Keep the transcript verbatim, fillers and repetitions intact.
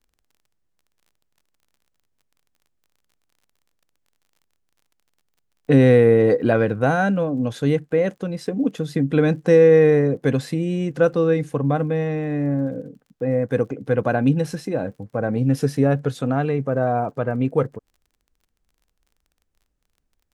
Eh, la verdad no, no soy experto ni sé mucho, simplemente, pero sí trato de informarme, eh, pero, que- pero para mis necesidades, pues, para mis necesidades personales y para, para mi cuerpo.